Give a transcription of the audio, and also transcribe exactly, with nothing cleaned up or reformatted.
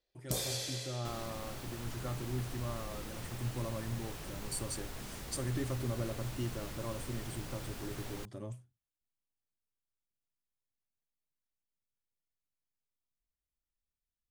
Che la partita che abbiamo giocato l'ultima mi ha lasciato un po' l'amaro in bocca, non so se... So che tu hai fatto una bella partita, però alla fine il risultato è quello che conta, no?